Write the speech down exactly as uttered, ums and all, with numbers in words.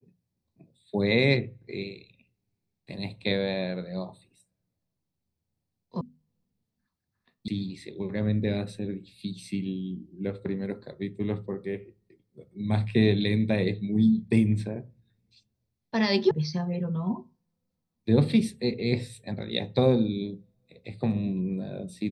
fue, eh, tenés que ver The Office. Sí, seguramente va a ser difícil los primeros capítulos porque más que lenta es muy intensa. ¿Para de qué empecé a ver o no? The Office e- es, en realidad, todo el- es como una